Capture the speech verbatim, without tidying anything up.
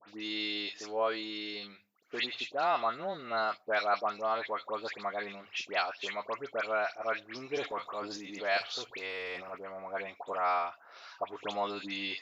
di, se vuoi, felicità, ma non per abbandonare qualcosa che magari non ci piace, ma proprio per raggiungere qualcosa di diverso che non abbiamo magari ancora avuto modo di,